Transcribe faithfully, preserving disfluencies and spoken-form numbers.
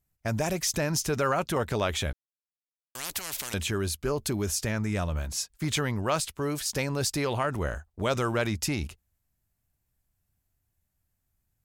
And that extends to their outdoor collection. Their outdoor furniture is built to withstand the elements, featuring rust-proof stainless steel hardware, weather-ready teak,